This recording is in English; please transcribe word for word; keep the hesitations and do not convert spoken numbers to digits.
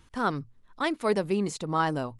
Come, I'm for the Venus de Milo.